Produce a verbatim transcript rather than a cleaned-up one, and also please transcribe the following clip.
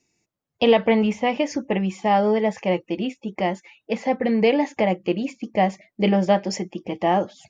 El aprendizaje supervisado de las características es aprender las características de los datos etiquetados.